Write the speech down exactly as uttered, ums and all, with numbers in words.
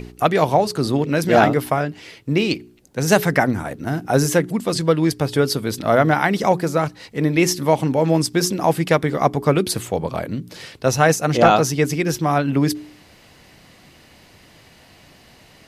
Habe ich auch rausgesucht und da ist mir ja. eingefallen, nee, das ist ja Vergangenheit, ne? Also es ist halt gut, was über Louis Pasteur zu wissen. Aber wir haben ja eigentlich auch gesagt, in den nächsten Wochen wollen wir uns ein bisschen auf die Apokalypse vorbereiten. Das heißt, anstatt, ja. dass ich jetzt jedes Mal Louis